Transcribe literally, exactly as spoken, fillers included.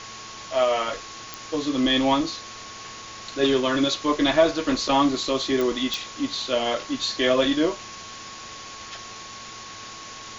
Uh, those are the main ones that you learn in this book, and it has different songs associated with each each uh, each scale that you do.